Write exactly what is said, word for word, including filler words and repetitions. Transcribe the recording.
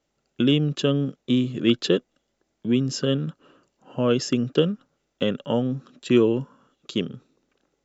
Lim Cherng Yih Richard Vincent Hoisington and Ong Tjoe Kim